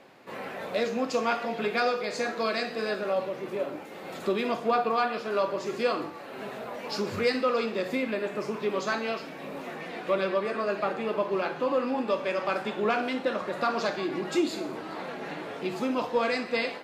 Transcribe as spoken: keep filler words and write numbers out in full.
Es mucho más complicado que ser coherente desde la oposición. Estuvimos cuatro años en la oposición, sufriendo lo indecible en estos últimos años con el gobierno del Partido Popular. Todo el mundo, pero particularmente los que estamos aquí, muchísimo. Y fuimos coherentes